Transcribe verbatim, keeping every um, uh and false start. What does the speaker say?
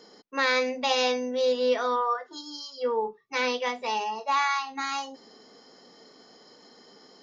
มันเป็นวิดีโอที่อยู่ในกระแสได้ไหม